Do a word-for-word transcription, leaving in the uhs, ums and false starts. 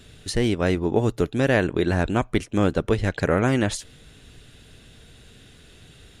sei vaibub ohutult merel või läheb napilt mööda Põhja-Carolinast